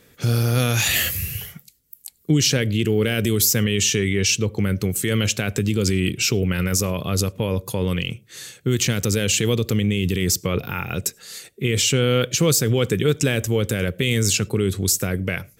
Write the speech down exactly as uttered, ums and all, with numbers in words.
Uh, újságíró, rádiós személyiség és dokumentumfilmes, tehát egy igazi showman ez a, az a Paul Colony. Ő csinált az első évadot, ami négy részből állt. És, és valószínűleg volt egy ötlet, volt erre pénz, és akkor őt húzták be.